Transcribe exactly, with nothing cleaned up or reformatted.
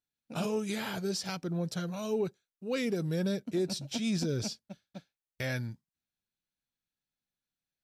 Oh, yeah, this happened one time. Oh, wait a minute. It's Jesus. And